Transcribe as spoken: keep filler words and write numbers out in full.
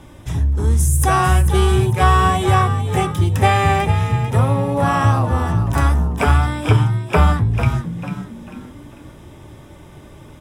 うさぎがやってきてドアを